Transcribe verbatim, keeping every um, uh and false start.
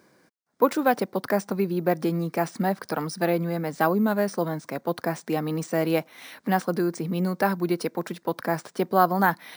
Počúvate podcastový výber denníka SME, v ktorom zverejňujeme zaujímavé slovenské podcasty a minisérie. V nasledujúcich minútach budete počuť podcast Teplá vlna.